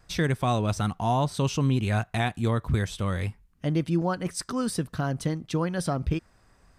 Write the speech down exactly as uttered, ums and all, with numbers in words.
Be sure to follow us on all social media at Your Queer Story. And if you want exclusive content, join us on Patreon.